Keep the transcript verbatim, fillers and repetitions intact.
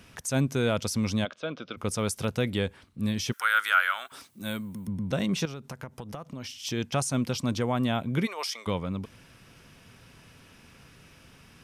akcenty, a czasem już nie akcenty, tylko całe strategie się pojawiają. Wydaje mi się, że taka podatność czasem też na działania greenwashingowe, no bo